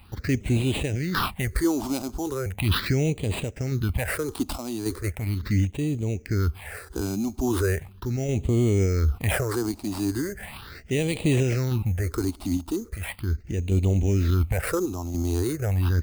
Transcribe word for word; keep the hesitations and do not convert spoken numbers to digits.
pour créer plus de services. Et puis on voulait répondre à une question qu'un certain nombre de personnes qui travaillent avec les collectivités donc, euh, euh, nous posaient. Comment on peut euh, échanger avec les élus et avec les agents des collectivités, puisqu'il y a de nombreuses personnes dans les mairies, dans les